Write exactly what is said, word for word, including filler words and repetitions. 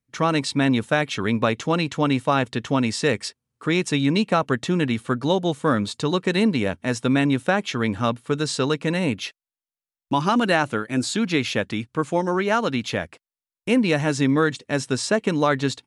Tronics manufacturing by twenty twenty-five to twenty-six, creates a unique opportunity for global firms to look at India as the manufacturing hub for the Silicon Age. Mohammed Athar and Sujay Shetty perform a reality check. India has emerged as the second largest